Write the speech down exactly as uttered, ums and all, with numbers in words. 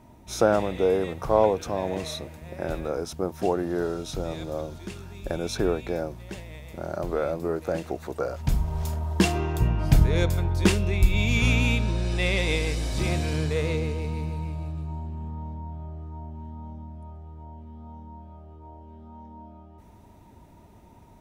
Sam and Dave and Carla Thomas, and uh, it's been forty years, and uh, and it's here again. I'm very, I'm very thankful for that. Step into the evening gently.